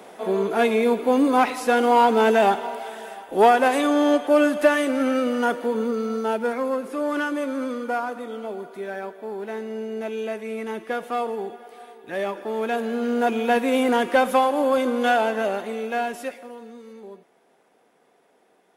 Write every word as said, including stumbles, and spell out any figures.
أيكم أحسن عملا ولئن قلت إنكم مبعوثون من بعد الموت ليقولن الذين كفروا ليقولن الذين كفروا إن هذا إلا سحر